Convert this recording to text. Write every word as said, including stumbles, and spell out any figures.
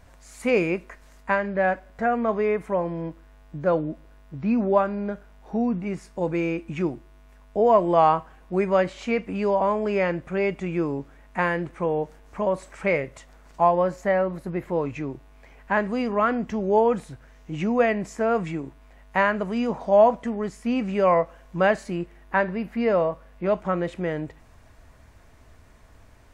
sake and uh, turn away from the, the one who disobey you. O Allah, we worship you only and pray to you and pro prostrate ourselves before you, and we run towards you and serve you, and we hope to receive your mercy, and we fear your punishment.